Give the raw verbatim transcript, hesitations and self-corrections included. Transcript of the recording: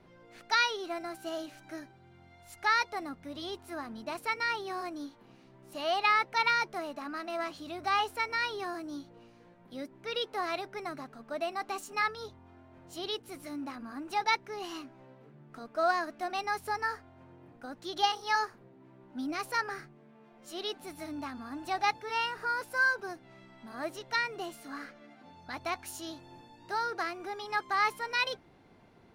深い色の制服、スカートのプリーツは乱さないように、セーラーカラーと枝豆は翻さないように、ゆっくりと歩くのがここでのたしなみ。私立ずんだ文女学園。ここは乙女の園。ごきげんよう。皆様、私立ずんだ文女学園放送部のお時間ですわ。私、当番組のパーソナリティ